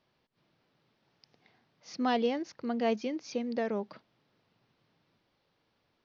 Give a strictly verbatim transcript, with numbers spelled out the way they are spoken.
смоленск магазин семь дорог